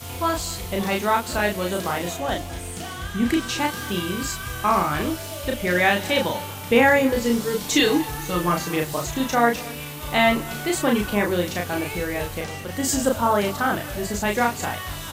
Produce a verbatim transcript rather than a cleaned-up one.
plus, and hydroxide was a minus one. You could check these on the periodic table. Barium is in group two, so it wants to be a plus two charge. And this one you can't really check on the periodic table, but this is a polyatomic. This is hydroxide.